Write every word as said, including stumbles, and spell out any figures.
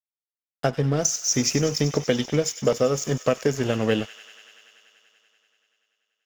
Además, se hicieron cinco películas basadas en partes de la novela.